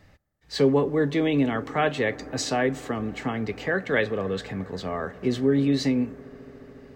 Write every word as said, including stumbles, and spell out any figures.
So what we're doing in our project, aside from trying to characterize what all those chemicals are, is we're using